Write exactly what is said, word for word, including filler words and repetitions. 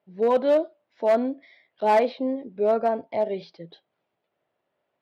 wurde von reichen Bürgern errichtet.